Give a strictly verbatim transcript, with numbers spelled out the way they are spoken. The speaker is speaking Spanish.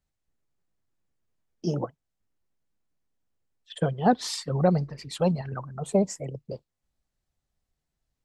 Y bueno, soñar, seguramente si sueñan, lo que no sé es el qué.